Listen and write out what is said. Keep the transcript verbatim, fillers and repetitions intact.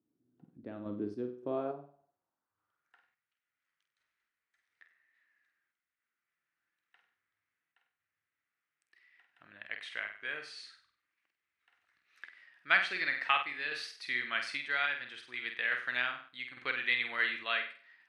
Download the zip file. I'm going to extract this. I'm actually going to copy this to my C drive and just leave it there for now. You can put it anywhere you'd like.